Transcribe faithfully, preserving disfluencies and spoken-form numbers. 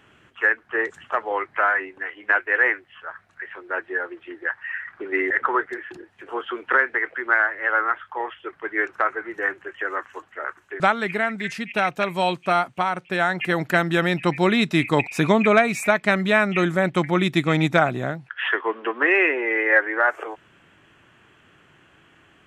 gente stavolta in, in aderenza ai sondaggi della vigilia. Quindi è come se ci fosse un trend che prima era nascosto e poi è diventato evidente e si è rafforzato. Dalle grandi città talvolta parte anche un cambiamento politico. Secondo lei sta cambiando il vento politico in Italia? Secondo me è arrivato